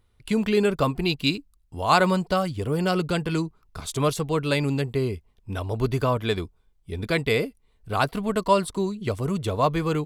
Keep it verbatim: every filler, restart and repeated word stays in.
Vacuum cleaner కంపెనీకి వారమంతా ఇరవై నాలుగు గంటలూ కస్టమర్ సపోర్ట్ లైన్ ఉందంటే నమ్మబుద్ధి కావట్లేదు, ఎందుకంటే రాత్రిపూట కాల్స్కు ఎవరూ జవాబివ్వరు.